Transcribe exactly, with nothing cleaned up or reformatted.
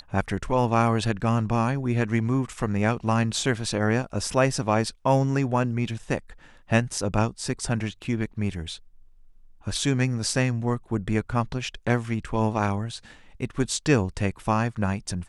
After twelve hours had gone by, we had removed from the outlined surface area a slice of ice only one meter thick, hence about six hundred cubic meters. Assuming the same work would be accomplished every twelve hours, it would still take five nights and